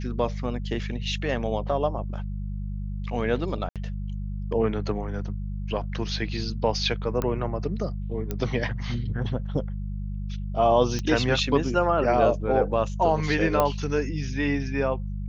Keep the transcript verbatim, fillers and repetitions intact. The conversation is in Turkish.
sekiz basmanın keyfini hiçbir M M O'da alamam ben. Oynadın mı Knight? Oynadım oynadım. Raptor sekiz basacak kadar oynamadım da oynadım yani. Az item geçmişimiz de var ya, biraz böyle bastığımız Anvil'in altını izleye izleye